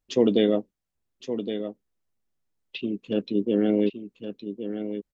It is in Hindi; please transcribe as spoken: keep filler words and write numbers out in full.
छोड़ देगा। छोड़ देगा। ठीक है ठीक है, मैं ठीक है ठीक है मैं